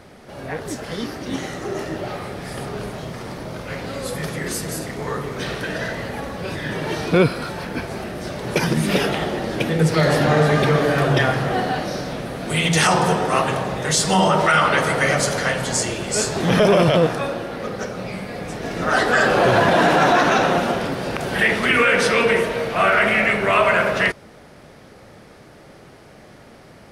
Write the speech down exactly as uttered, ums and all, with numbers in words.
That's tasty. It's fifty or sixty more of them. I think that's about as far as we can go now. Yeah. We need to help them, Robin. They're small and round. I think they have some kind of disease. Alright, hey, can we do an Shelby? Uh, I need a new Robin.